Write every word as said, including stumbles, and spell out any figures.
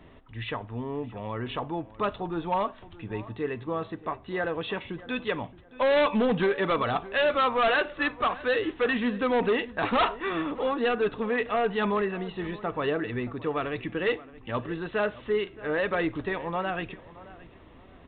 Du charbon, bon, le charbon, pas trop besoin. Puis bah écoutez, let's go, hein, c'est parti à la recherche de diamants. Oh mon dieu, et bah voilà, et bah voilà, c'est parfait, il fallait juste demander. On vient de trouver un diamant les amis, c'est juste incroyable. Et bah écoutez, on va le récupérer. Et en plus de ça, c'est, euh, et bah écoutez, on en a récupéré.